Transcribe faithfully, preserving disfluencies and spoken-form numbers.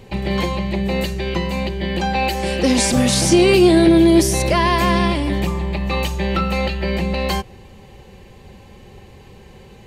There's mercy in a new sky.